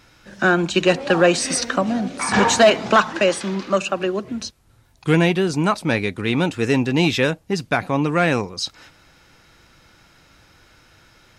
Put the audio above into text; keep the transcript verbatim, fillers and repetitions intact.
And you get the racist comments, which they black person most probably wouldn't. Grenada's nutmeg agreement with Indonesia is back on the rails.